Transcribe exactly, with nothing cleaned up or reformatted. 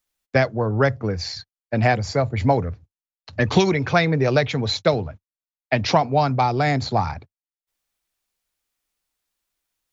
that were reckless and had a selfish motive, including claiming the election was stolen and Trump won by a landslide.